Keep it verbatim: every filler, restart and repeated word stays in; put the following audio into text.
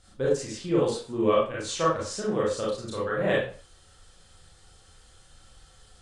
Betsy's heels flew up and struck a similar substance overhead.